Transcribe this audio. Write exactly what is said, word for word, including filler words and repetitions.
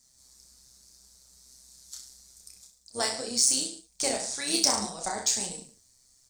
Like what you see? Get a free demo of our training.